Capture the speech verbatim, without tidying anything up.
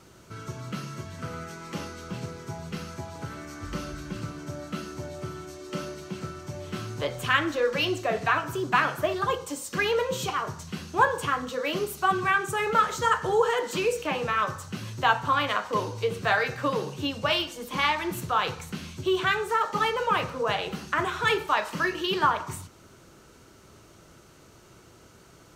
But tangerines go bouncy bounce, they like to scream and shout. One tangerine spun round so much that all her juice came out. The pineapple is very cool, he waves his hair in spikes. He hangs out by the microwave and high-fives fruit he likes.